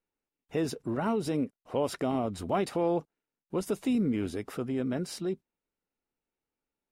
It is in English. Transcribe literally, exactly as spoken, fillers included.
His rousing Horse Guards Whitehall was the theme music for the immensely